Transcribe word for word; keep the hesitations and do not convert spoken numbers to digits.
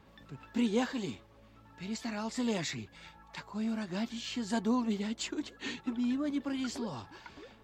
Приехали. Перестарался леший. Такое урагадище задул меня, чуть мимо не пронесло.